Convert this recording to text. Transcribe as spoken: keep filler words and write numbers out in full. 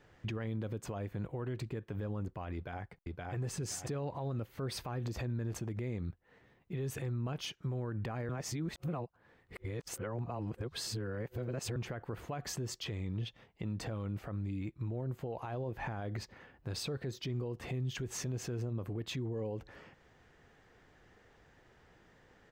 drained of its life in order to get the villain's body back. And this is still all in the first five to ten minutes of the game. It is a much more dire track reflects this change in tone from the mournful Isle of Hags, the circus jingle tinged with cynicism of witchy world,